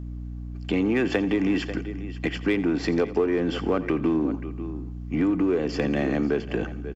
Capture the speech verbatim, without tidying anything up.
Can you essentially explain to Singaporeans what to do you do as an ambassador?